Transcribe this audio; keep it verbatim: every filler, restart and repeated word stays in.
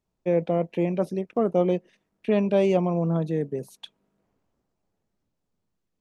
এটা ট্রেনটা সিলেক্ট করে, তাহলে ট্রেনটাই আমার মনে হয় যে বেস্ট।